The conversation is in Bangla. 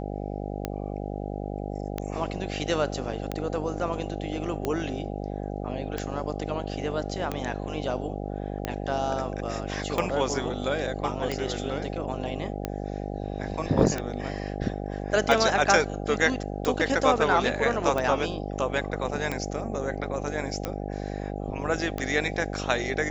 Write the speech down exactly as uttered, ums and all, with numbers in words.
আমার কিন্তু খিদে পাচ্ছে ভাই, সত্যি কথা বলতে আমার কিন্তু তুই যেগুলো বললি আমার এগুলো শোনার পর থেকে আমার খিদে পাচ্ছে। আমি এখনই যাব একটা আহ, কিছু এখন অর্ডার করব পসিবল নয়, এখন বাঙালি পসিবল রেস্টুরেন্ট নয়, থেকে অনলাইনে। এখন পসিবল নয়। তাহলে তুই আচ্ছা আমার এক আচ্ছা কাজ তুই তোকে তুই এক- তোকে তোকে একটা খেতে কথা হবে না, বলি, আমি করে এ, নেবো ত- ভাই। তবে আমি তবে একটা কথা জানিস তো তবে একটা কথা জানিস তো আমরা যে বিরিয়ানিটা খাই এটা